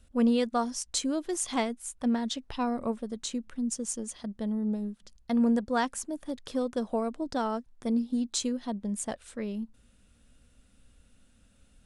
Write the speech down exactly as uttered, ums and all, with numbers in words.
When he had lost two of his heads, the magic power over the two princesses had been removed, and when the blacksmith had killed the horrible dog, then he too had been set free.